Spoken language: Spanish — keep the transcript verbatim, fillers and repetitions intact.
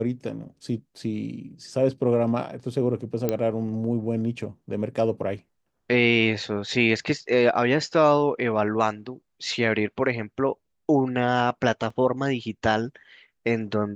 ahorita, ¿no? Si, si, si sabes programar, estoy seguro que puedes agarrar un muy buen nicho de mercado por ahí. Eso, sí, es que eh, había estado evaluando si abrir, por ejemplo, una plataforma digital en donde